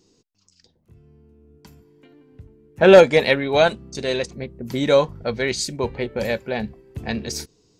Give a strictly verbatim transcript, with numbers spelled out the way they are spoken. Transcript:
Hello again everyone. Today let's make the Beetle, a very simple paper airplane, and it's